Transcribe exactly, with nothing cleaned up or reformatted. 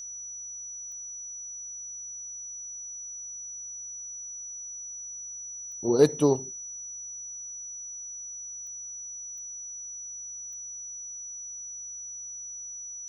وإتو.